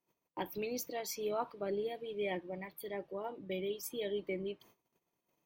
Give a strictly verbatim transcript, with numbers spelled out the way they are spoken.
Administrazioak baliabideak banatzerakoan bereizi egiten ditu.